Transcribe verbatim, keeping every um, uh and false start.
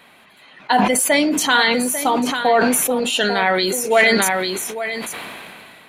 At the same time, some court functionaries weren't